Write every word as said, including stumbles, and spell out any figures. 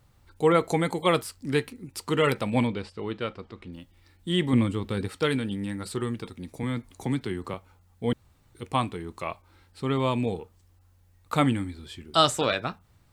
これは米粉からつで作られたものですって置いてあった時に、イーブンの状態でふたりの人間がそれを見た時に 米, 米というかパンというか、それはもう神のみぞ知る。あ、そうやな。